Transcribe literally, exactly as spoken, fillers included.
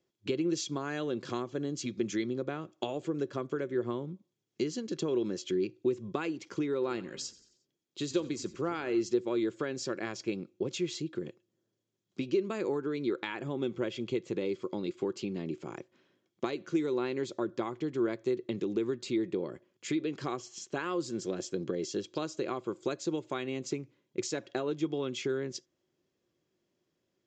Getting the smile and confidence you've been dreaming about, all from the comfort of your home, isn't a total mystery with Byte clear aligners. Just don't be surprised if all your friends start asking, what's your secret? Begin by ordering your at-home impression kit today for only fourteen ninety-five. Byte clear aligners are doctor-directed and delivered to your door. Treatment costs thousands less than braces, plus they offer flexible financing, accept eligible insurance,